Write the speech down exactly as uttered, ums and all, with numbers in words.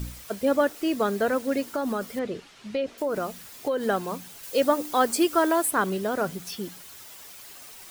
ମଧ୍ୟବର୍ତ୍ତୀ ବନ୍ଦରଗୁଡ଼ିକ ମଧ୍ୟରେ ବେପୋର, କୋଲ୍ଲମ ଏବଂ ଅଝିକଲ ସାମିଲ ରହିଛି।